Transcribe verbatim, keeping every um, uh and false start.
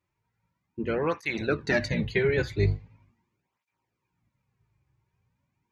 Dorothy looked at him curiously.